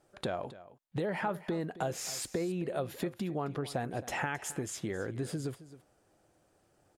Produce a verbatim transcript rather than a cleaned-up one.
crypto. There have been a spate of fifty-one percent attacks this year. This is a